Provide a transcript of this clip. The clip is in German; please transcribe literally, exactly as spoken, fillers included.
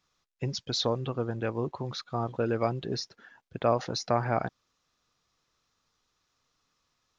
Insbesondere wenn der Wirkungsgrad relevant ist, bedarf es daher einer